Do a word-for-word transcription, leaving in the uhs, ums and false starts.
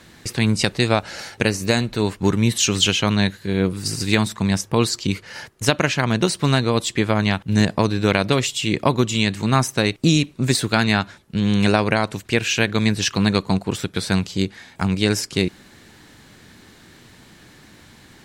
Jest to inicjatywa prezydentów, burmistrzów zrzeszonych w Związku Miast Polskich. Zapraszamy do wspólnego odśpiewania Ody do radości o godzinie dwunastej i wysłuchania laureatów pierwszego międzyszkolnego konkursu piosenki angielskiej.